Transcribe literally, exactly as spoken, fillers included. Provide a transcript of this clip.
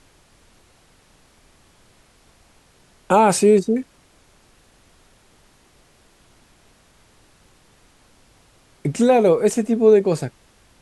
Ah, sí, sí. Claro, ese tipo de cosas.